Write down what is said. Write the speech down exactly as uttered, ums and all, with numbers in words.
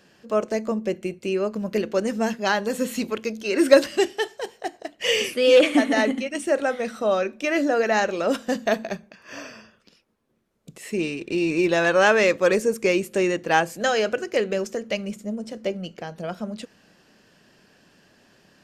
Deporte competitivo, como que le pones más ganas así porque quieres ganar, Sí, quieres ganar, quieres ser la mejor, quieres lograrlo. Sí, y, y la verdad, ve, por eso es que ahí estoy detrás. No, y aparte que me gusta el tenis, tiene mucha técnica, trabaja mucho